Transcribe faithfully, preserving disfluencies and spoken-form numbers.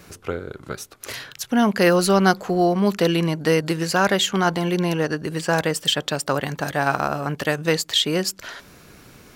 spre vest. Spuneam că e o zonă cu multe linii de divizare și una din liniile de divizare este și această orientare între vest și est.